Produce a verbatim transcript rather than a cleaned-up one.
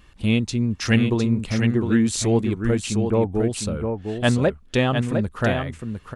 Panting, trembling kangaroo saw the approaching dog also, and leapt down from the crag.